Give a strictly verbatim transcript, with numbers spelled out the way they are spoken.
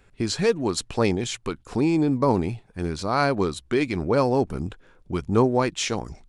His head was plainish but clean and bony, and his eye was big and well opened, with no white showing.